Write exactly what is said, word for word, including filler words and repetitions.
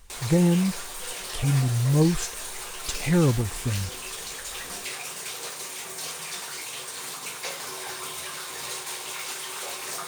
Then came the most terrible thing.